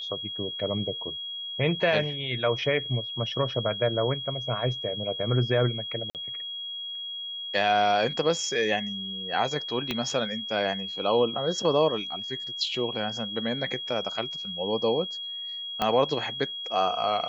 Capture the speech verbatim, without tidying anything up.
صديقي والكلام ده كله. انت حلو. يعني لو شايف مس- مشروع شبه ده، لو انت مثلا عايز تعمله هتعمله ازاي قبل ما اتكلم عن فكرة؟ آه، انت بس يعني عايزك تقول لي مثلا، انت يعني في الاول انا لسه بدور على فكره الشغل، يعني مثلا بما انك انت دخلت في الموضوع دوت. انا برضو حبيت